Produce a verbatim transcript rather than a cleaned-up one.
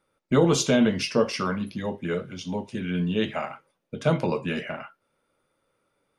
The oldest standing structure in Ethiopia is located in Yeha, the Temple of Yeha.